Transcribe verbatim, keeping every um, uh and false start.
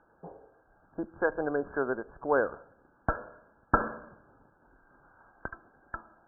Keep checking to make sure that it's square.